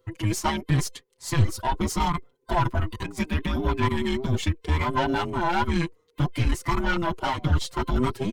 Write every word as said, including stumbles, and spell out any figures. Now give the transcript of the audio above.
की scientist, sales officer, corporate executive વગેરેને દોષિત ઠેરવવામાં ન આવે તો કેસ કરવાનો ફાયદો જ થતો નથી.